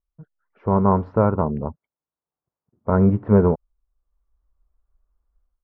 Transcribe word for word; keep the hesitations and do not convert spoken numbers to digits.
Şu an Amsterdam'da. Ben gitmedim.